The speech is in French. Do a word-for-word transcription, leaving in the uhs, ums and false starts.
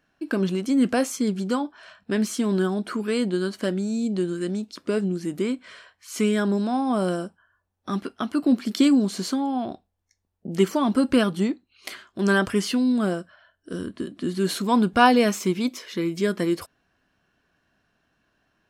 Comme je l'ai dit, n'est pas si évident, même si on est entouré de notre famille, de nos amis qui peuvent nous aider. C'est un moment euh, un peu, un peu compliqué où on se sent des fois un peu perdu. On a l'impression euh, de, de, de souvent ne pas aller assez vite, j'allais dire d'aller trop